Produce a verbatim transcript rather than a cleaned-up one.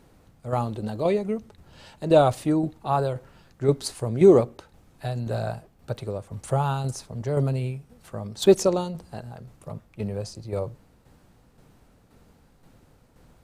around the Nagoya group, and there are a few other groups from Europe, and uh, in particular from France, from Germany, from Switzerland, and I'm from University of